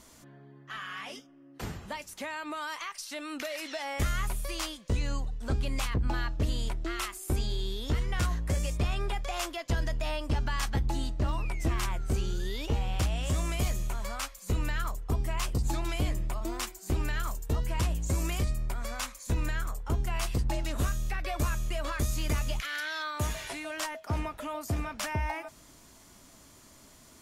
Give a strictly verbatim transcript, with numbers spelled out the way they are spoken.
I lights, camera, action, baby. I see you looking at my P I C. I know. 그게 땡겨 땡겨 좀 더 땡겨 봐봐 기동 타지. Zoom in, uh-huh. Zoom out, okay. Zoom in, uh-huh. Zoom out, okay. Zoom in, uh-huh. Zoom out, okay. Baby 확 가게 확대 확실하게 out. Do you like all my clothes in my bag?